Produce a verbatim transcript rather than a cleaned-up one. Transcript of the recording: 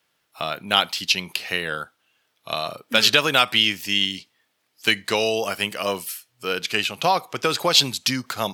uh, not teaching care. Uh, that mm-hmm. should definitely not be the the goal, I think, of the educational talk. But those questions do come